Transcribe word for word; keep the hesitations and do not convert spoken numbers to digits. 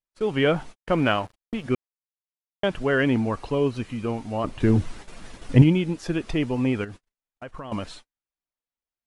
Sylvia, come now, be good. You can't wear any more clothes if you don't want to. And you needn't sit at table neither. I promise.